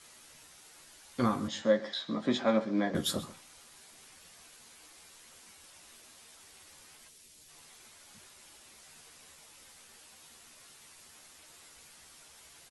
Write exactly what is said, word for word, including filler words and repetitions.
لا مش فاكر، مفيش حاجة في دماغي بصراحة.